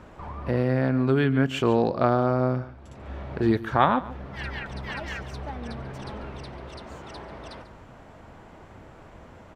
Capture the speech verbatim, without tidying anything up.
And Louis Mitchell, uh, is he a cop?